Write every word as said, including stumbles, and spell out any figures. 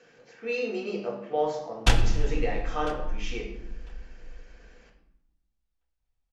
Three minute applause on this music that I can't appreciate.